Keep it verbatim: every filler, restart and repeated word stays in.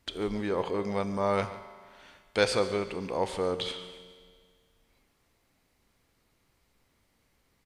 irgendwie auch irgendwann mal besser wird und aufhört,